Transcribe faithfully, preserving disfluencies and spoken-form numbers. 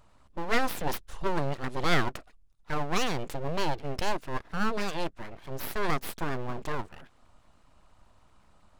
Ruthless pulling of it out, I ran to meet and gave her all my apron and saw that storm went over.